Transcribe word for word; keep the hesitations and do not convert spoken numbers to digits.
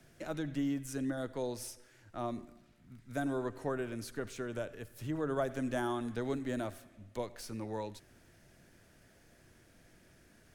Other deeds and miracles um, then were recorded in Scripture that if he were to write them down, there wouldn't be enough books in the world.